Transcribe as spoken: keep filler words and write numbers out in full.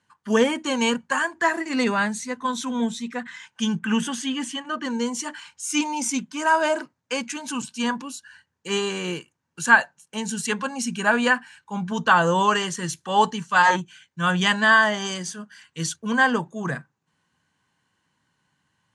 puede tener tanta relevancia con su música que incluso sigue siendo tendencia sin ni siquiera haber hecho en sus tiempos, eh, o sea, en sus tiempos ni siquiera había computadores, Spotify, no había nada de eso. Es una locura.